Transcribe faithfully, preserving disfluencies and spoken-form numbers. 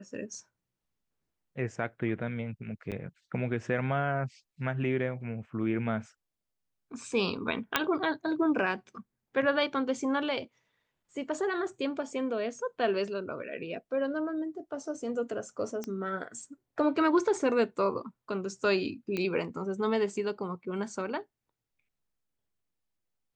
hacer eso. Exacto, yo también, como que, como que ser más, más libre, como fluir más. Sí, bueno, algún, al- algún rato. Pero de ahí ponte, si no le, si pasara más tiempo haciendo eso, tal vez lo lograría. Pero normalmente paso haciendo otras cosas más. Como que me gusta hacer de todo cuando estoy libre, entonces no me decido como que una sola.